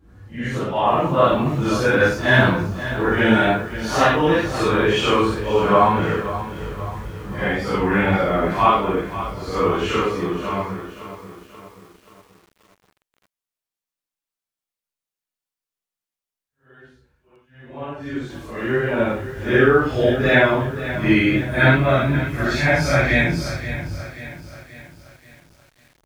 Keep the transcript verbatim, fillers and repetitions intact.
use the bottom button that says M. We're going to cycle it so that it shows the odometer. Okay, so we're going to uh, toggle it so it shows the odometer. What you want to do is, or you're going to there hold down the M button for ten seconds.